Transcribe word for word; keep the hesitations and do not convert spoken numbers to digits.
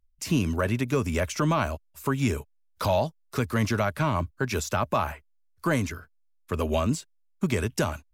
Team ready to go the extra mile for you. Call, click Grainger dot com, or just stop by. Grainger, for the ones who get it done.